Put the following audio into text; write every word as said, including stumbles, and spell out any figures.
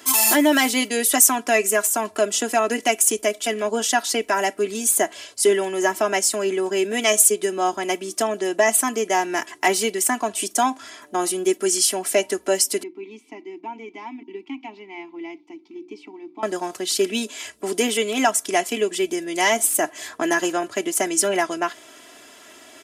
Un homme âgé de soixante ans exerçant comme chauffeur de taxi est actuellement recherché par la police. Selon nos informations, il aurait menacé de mort un habitant de Bassin-des-Dames, âgé de cinquante-huit ans. Dans une déposition faite au poste de police de Bain-des-Dames, le quinquagénaire relate qu'il était sur le point de rentrer chez lui pour déjeuner lorsqu'il a fait l'objet des menaces. En arrivant près de sa maison, il a remarqué